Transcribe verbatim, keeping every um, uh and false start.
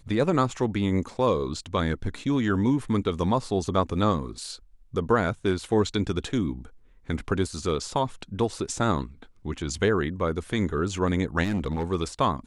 the other nostril being closed by a peculiar movement of the muscles about the nose. The breath is forced into the tube and produces a soft, dulcet sound, which is varied by the fingers running at random over the stop.